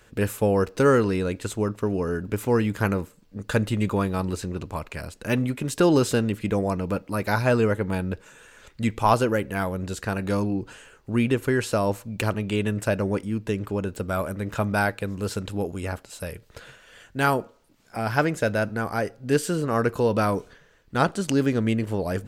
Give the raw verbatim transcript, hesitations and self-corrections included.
before thoroughly, like just word for word, before you kind of continue going on listening to the podcast. And you can still listen if you don't want to, but like I highly recommend you pause it right now and just kind of go read it for yourself, kind of gain insight on what you think, what it's about, and then come back and listen to what we have to say. Now, uh, having said that, now I this is an article about not just living a meaningful life,